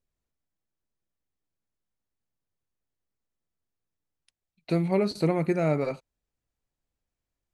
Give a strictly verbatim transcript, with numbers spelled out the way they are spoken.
طب خلاص طالما كده بقى.